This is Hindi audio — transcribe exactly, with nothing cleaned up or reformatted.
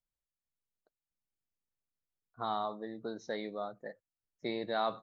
हाँ बिल्कुल सही बात है। फिर आप